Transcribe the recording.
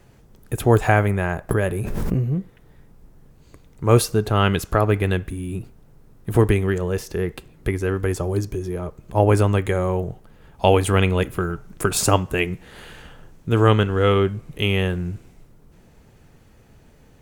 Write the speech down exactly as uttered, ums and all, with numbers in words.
it's worth having that ready. Mm-hmm. Most of the time, it's probably going to be, if we're being realistic, because everybody's always busy up, always on the go, always running late for, for something. The Roman road and